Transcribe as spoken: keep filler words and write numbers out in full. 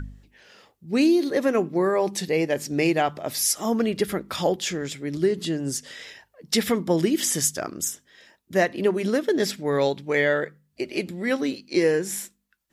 We live in a world today that's made up of so many different cultures, religions, different belief systems that, you know, we live in this world where it, it really is